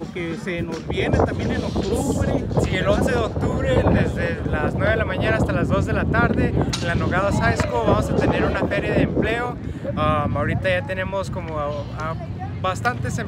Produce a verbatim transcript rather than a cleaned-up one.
Que se nos viene también en octubre. Sí, el once de octubre, desde las nueve de la mañana hasta las dos de la tarde, en la Nogales High School vamos a tener una feria de empleo. Um, ahorita ya tenemos como a, a bastantes